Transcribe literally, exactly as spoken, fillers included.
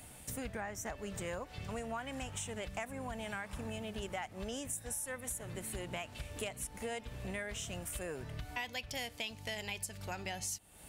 food drives that we do, and we want to make sure that everyone in our community that needs the service of the food bank gets good, nourishing food. I'd like to thank the Knights of Columbus